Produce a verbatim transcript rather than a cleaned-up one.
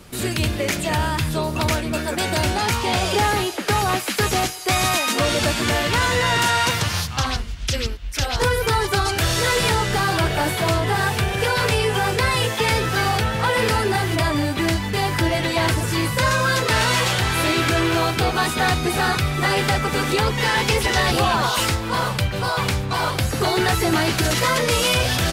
過ぎてじゃあそう周りのためだなけライトはすべて逃げたくないならアンドゥトラどうぞどうぞ何をか若そうだ興味はないけど俺の涙拭ってくれる優しさはない水分を飛ばしたってさ泣いたこと記憶から消せないこんな狭い空間に